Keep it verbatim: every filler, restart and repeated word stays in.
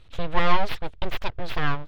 He rose with instant resolve.